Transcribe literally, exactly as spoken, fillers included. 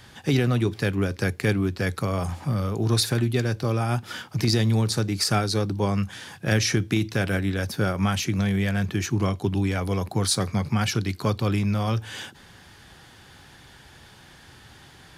Egyre nagyobb területek kerültek a orosz felügyelet alá. A tizennyolcadik században első Péterrel, illetve a másik nagyon jelentős uralkodójával a korszaknak, második Katalinnal